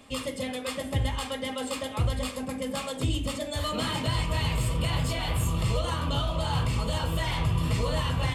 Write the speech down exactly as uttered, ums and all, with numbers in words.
It's the generate the fender of a devil, so that all the just perfect all the G to level my backpacks, got jets, well I'm over, the fat, well I'm back.